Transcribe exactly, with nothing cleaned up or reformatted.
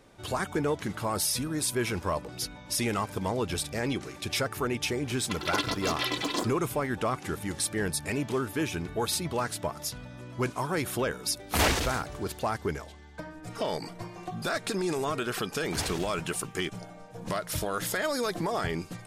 Plaquenil can cause serious vision problems. See an ophthalmologist annually to check for any changes in the back of the eye. Notify your doctor if you experience any blurred vision or see black spots. When R A flares, fight back with Plaquenil. Home. That can mean a lot of different things to a lot of different people. But for a family like mine,